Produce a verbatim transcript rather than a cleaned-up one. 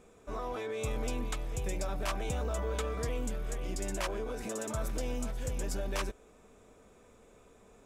Long way being me. Think I found me in love with the green. Even though it was killing my spleen. Miss some days.